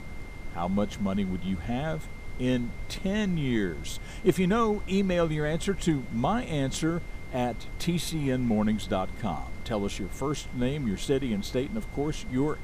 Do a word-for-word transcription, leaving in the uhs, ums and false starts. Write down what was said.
How much money would you have in ten years? If you know, email your answer to myanswer at t c n mornings dot com. Tell us your first name, your city and state, and of course your